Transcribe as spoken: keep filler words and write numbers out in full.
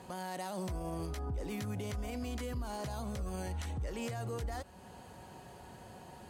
mad out. Girl, you they make me they mad out. Girl, I go that.